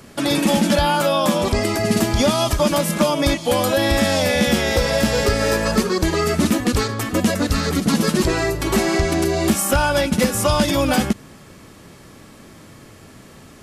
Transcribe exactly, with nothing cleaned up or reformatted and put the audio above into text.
Ningún grado, yo conozco mi poder. Saben que soy una